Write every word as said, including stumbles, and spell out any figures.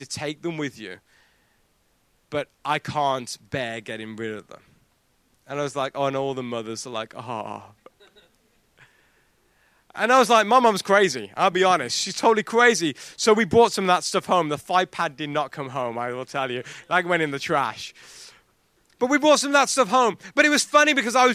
to take them with you, but I can't bear getting rid of them. And I was like, oh, and all the mothers are like, oh. And I was like, my mum's crazy. I'll be honest. She's totally crazy. So we brought some of that stuff home. The thigh pad did not come home, I will tell you. That went in the trash. But we brought some of that stuff home. But it was funny because I was